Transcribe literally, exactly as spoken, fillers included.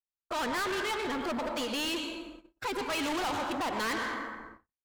ก่อนหน้านี้ก็ยังทำตัวปกติดีใครจะไปรู้หรอเขาคิดแบบนั้น